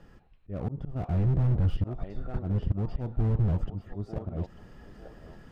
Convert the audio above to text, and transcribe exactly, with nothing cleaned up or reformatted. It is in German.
Der untere Eingang der Schlucht kann mit Motorbooten auf dem Fluss erreicht werden.